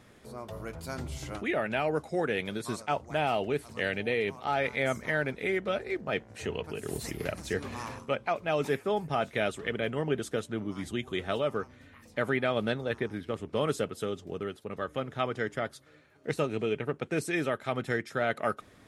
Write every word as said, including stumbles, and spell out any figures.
We are now recording, and this is Out Now with Aaron and Abe. I am Aaron and Abe. Uh, Abe might show up later. We'll see what happens here. But Out Now is a film podcast where Abe and I normally discuss new movies weekly. However, every now and then we like to get these special bonus episodes, whether it's one of our fun commentary tracks or something completely different. But this is our commentary track, our